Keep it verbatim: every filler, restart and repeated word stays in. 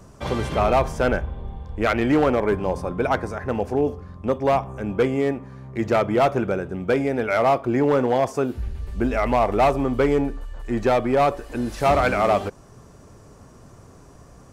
خمسة آلاف سنة، يعني لي وين نريد نوصل؟ بالعكس احنا مفروض نطلع نبين ايجابيات البلد، نبين العراق لي وين واصل بالاعمار، لازم نبين ايجابيات الشارع العراقي.